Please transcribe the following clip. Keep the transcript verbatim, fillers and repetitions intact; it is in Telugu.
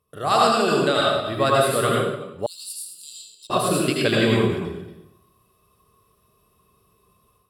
రాగంలో ఉన్న వివాద స్వరం ఆశృతి కలిగి ఉంటుంది.